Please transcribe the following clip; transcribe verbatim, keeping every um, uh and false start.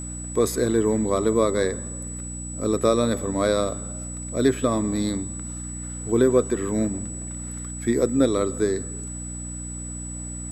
बस अहले रोम गालिब आ गए। अल्लाह ताला ने फरमाया अलिफ लाम मीम गुलिबतिर रूम फ़ी अदनल अर्ज़